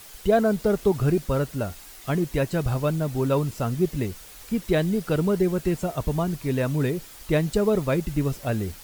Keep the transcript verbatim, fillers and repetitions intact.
त्यानंतर तो घरी परतला आणि त्याच्या भावांना बोलावून सांगितले की त्यांनी कर्मदेवतेचा अपमान केल्यामुळे त्यांच्यावर वाईट दिवस आले.